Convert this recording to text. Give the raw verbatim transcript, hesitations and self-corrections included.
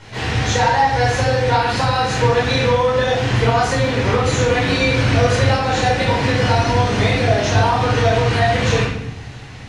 शाला Faisal Karsa सोरंगी road crossing road सोरंगी और उसके अलावा शहर के मुख्तलिफ इलाकों में शराब और जो है वो ट्रैफिक